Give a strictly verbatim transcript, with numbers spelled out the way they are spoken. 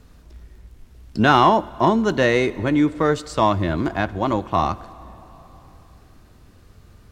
Now, on the day when you first saw him at one o'clock,